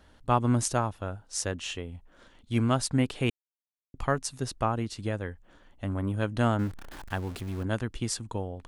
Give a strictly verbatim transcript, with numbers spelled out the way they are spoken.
"Baba Mustapha," said she, "you must make haste to put the parts of this body together, and when you have done, I will give you another piece of gold."